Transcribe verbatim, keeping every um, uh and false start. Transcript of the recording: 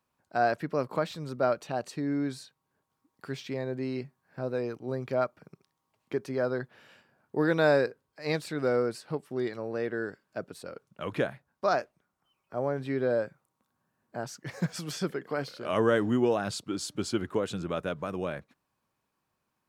Uh, if people have questions about tattoos, Christianity, how they link up and get together, we're going to answer those hopefully in a later episode. Okay. But I wanted you to ask a specific question. All right. We will ask sp- specific questions about that. By the way,